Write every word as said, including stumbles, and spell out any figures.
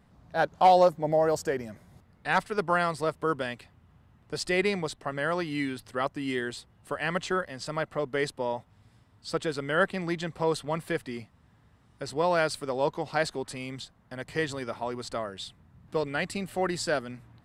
at Olive Memorial Stadium. After the Browns left Burbank, the stadium was primarily used throughout the years for amateur and semi-pro baseball, such as American Legion Post one fifty, as well as for the local high school teams and occasionally the Hollywood Stars. Built in nineteen forty-seven,